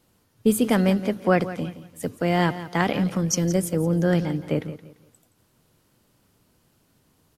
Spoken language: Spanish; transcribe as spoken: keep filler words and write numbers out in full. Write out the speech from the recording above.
Físicamente fuerte, se puede adaptar en función del segundo delantero.